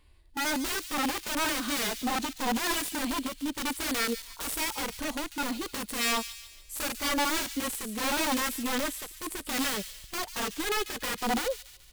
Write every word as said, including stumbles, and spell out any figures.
माझ्या पूर्वीकडून आहात, माझी पूर्वीच नाही घेतली तरी चालेल असा अर्थ होत नाही त्याचा. सरकारने आपल्या सगळ्यांना लस घेण्यास सक्तीचं केलंय, ते ऐकलं नाही का काय तुम्ही?